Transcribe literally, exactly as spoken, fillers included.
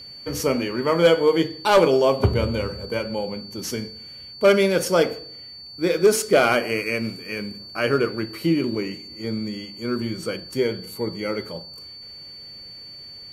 Sunday. Remember that movie? I would have loved to have been there at that moment to sing. But I mean, it's like this guy, and and I heard it repeatedly in the interviews I did for the article.